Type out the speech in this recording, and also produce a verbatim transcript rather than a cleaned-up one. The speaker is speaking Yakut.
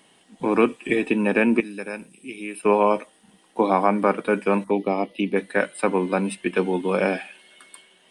Урут иһэтиннэрэн-биллэрэн иһии суоҕар, куһаҕан барыта дьон кулгаҕар тиийбэккэ сабыллан испитэ буолуо ээ